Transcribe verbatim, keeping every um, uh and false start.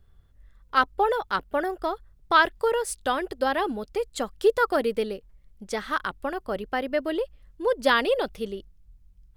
ଆପଣ ଆପଣଙ୍କ parkour stunt ଦ୍ୱାରା ମୋତେ ଚକିତ କରିଦେଲେ, ଯାହା ଆପଣ କରିପାରିବେ ବୋଲି ମୁଁ ଜାଣି ନଥିଲି।